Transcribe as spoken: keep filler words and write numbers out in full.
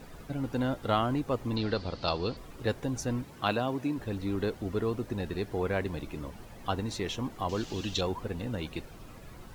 ഉദാഹരണത്തിന് റാണി പത്മിനിയുടെ ഭർത്താവ് രത്തൻ സെൻ അലാവുദ്ദീൻ ഖൽജിയുടെ ഉപരോധത്തിനെതിരെ പോരാടി മരിക്കുന്നു. അതിനുശേഷം അവൾ ഒരു ജൗഹറിനെ നയിക്കുന്നു.